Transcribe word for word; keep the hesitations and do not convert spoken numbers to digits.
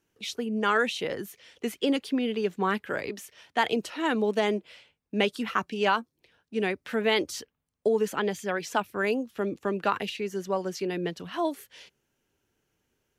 actually nourishes this inner community of microbes that in turn will then make you happier, you know, prevent all this unnecessary suffering from, from gut issues as well as, you know, mental health.